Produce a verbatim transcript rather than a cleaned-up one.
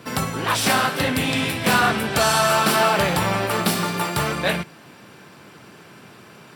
Lasciatemi cantare.